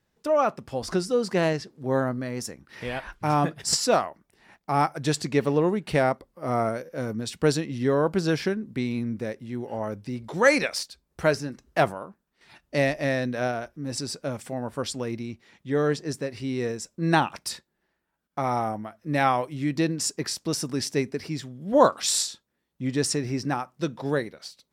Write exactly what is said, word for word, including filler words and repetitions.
throw out the polls because those guys were amazing. Yeah. um, so uh, just to give a little recap, uh, uh, Mister President, your position being that you are the greatest president ever. And, and uh, Missus Uh, former First Lady, yours is that he is not. Um, now, you didn't explicitly state that he's worse. You just said he's not the greatest.